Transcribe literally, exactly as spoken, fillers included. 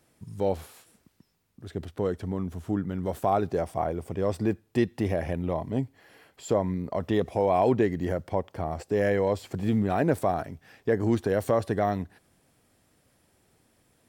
hvor, du skal passe på, at jeg ikke tager munden for fuld, men hvor farligt det er at fejle, for det er også lidt det, det her handler om, ikke? Som, og det, jeg prøver at afdække de her podcast, det er jo også, fordi det er min egen erfaring. Jeg kan huske, da jeg første gang